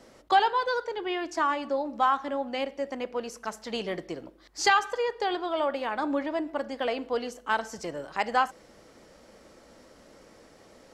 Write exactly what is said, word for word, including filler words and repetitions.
കൊലപാതകത്തിന് ഉപയോഗിച്ച ആയുധവും വാഹനവും നേരത്തെ തന്നെ പോലീസ് കസ്റ്റഡിയിലെടുത്തിരുന്നു. ശാസ്ത്രീയ തെളിവുകളോടെയാണ് മുഴുവൻ പ്രതികളെയും പോലീസ് അറസ്റ്റ് ചെയ്തത്. ഹരിദാസ്